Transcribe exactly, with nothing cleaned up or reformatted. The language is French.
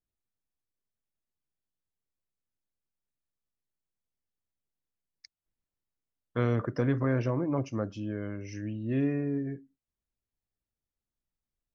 Euh, que tu allais voyager en mai? Non, tu m'as dit euh, juillet.